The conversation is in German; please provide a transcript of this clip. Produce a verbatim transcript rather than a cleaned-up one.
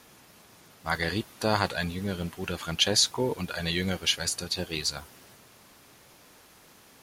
Margherita hat einen jüngeren Bruder Francesco und eine jüngere Schwester Teresa.